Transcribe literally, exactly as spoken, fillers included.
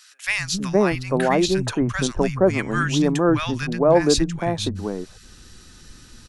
Advance, the light increased until presently we emerged into well-lit passageways.